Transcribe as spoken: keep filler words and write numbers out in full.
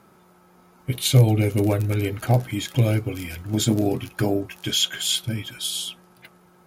It sold over one million copies globally and was awarded gold disc status.